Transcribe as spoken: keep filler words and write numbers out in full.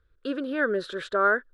Even here, Mister Starr.